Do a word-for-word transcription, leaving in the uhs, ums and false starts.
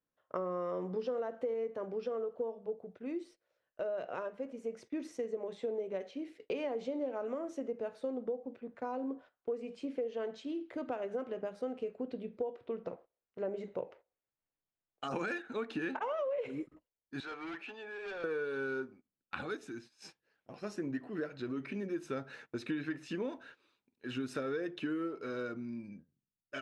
en bougeant la tête, en bougeant le corps beaucoup plus, euh, en fait, ils expulsent ces émotions négatives et euh, généralement, c'est des personnes beaucoup plus calmes, positives et gentilles que, par exemple, les personnes qui écoutent du pop tout le temps, de la musique pop. Ah ouais? Ok. Ah oui! J'avais aucune idée. euh, Ah ouais, c'est... c'est- alors ça, c'est une découverte. J'avais aucune idée de ça. Parce que effectivement, je savais que euh,